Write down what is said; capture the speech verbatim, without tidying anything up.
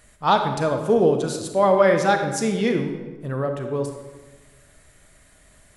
I can tell a fool just as far away as I can see you, interrupted Wilson.